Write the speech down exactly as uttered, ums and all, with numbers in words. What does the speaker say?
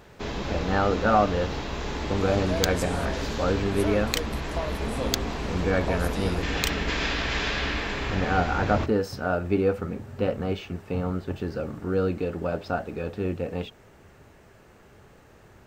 Okay, now that we got all this, we're going to go ahead and drag down our explosion video and drag down our image. And uh, I got this uh, video from Detonation Films, which is a really good website to go to. Detonation.